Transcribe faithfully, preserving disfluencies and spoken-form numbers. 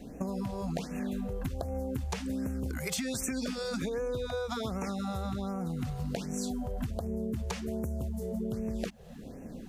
reaches to the heavens.